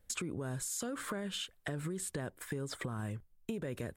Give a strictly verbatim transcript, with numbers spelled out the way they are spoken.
Streetwear so fresh, every step feels fly. eBay gets